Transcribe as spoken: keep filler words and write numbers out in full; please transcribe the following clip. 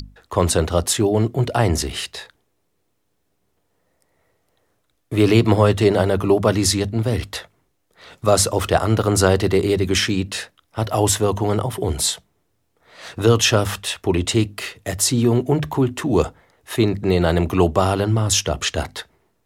Konzentration und Einsicht. Wir leben heute in einer globalisierten Welt. Was auf der anderen Seite der Erde geschieht, hat Auswirkungen auf uns. Wirtschaft, Politik, Erziehung und Kultur finden in einem globalen Maßstab statt.